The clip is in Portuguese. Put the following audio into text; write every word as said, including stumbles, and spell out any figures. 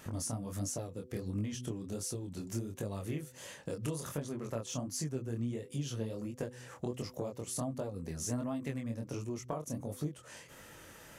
Informação avançada pelo Ministro da Saúde de Tel Aviv. doze reféns libertados são de cidadania israelita, outros quatro são tailandeses. Ainda não há entendimento entre as duas partes em conflito.